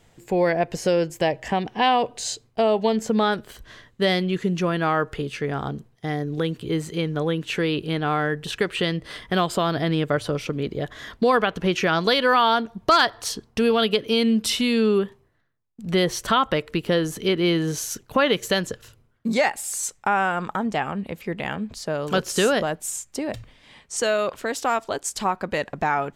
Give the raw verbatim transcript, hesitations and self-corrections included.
for episodes that come out uh, once a month, then you can join our Patreon. And link is in the link tree in our description and also on any of our social media. More about the Patreon later on, but do we want to get into this topic because it is quite extensive? Yes, um, I'm down if you're down. So let's, let's do it. Let's do it. So first off, let's talk a bit about